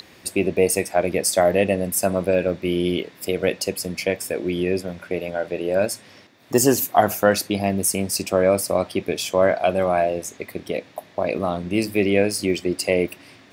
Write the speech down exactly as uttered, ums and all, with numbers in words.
Just be the basics, how to get started, and then some of it will be favorite tips and tricks that we use when creating our videos. This is our first behind the scenes tutorial, so I'll keep it short, otherwise it could get quite long. These videos usually take